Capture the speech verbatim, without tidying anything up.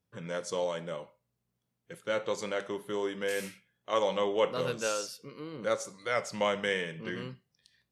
and that's all I know. If that doesn't echo Philly, man, I don't know what Nothing does. does. Mm-mm. That's that's my man, dude. Mm-hmm.